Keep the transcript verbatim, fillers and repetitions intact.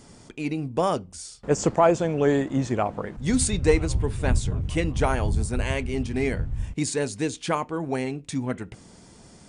eating bugs. It's surprisingly easy to operate. U C Davis professor Ken Giles is an ag engineer. He says this chopper weighing two hundred pounds